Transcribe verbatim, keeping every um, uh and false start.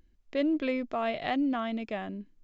Bin blew by N nine again.